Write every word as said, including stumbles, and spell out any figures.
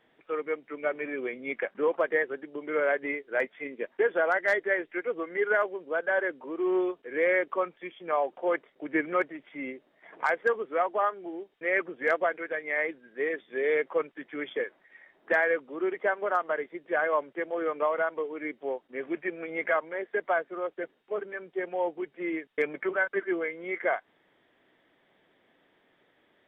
sorope mtungamiriri wenyika ndo pataizoti bumbiro radi rachinja. Sezvarakaita izvi totozomirira kunzwa dare guru reconstitutional court kuti rinoti chii. Asi sekuziva kwangu nekuziva kwandoita nyaya idzi dzezveconstitution, dare guru richangoramba richiti haiwa mutemo uyo ngaurambe uripo, nekuti munyika mese pasi rose kurine mutemo wekuti mutungamiriri wenyika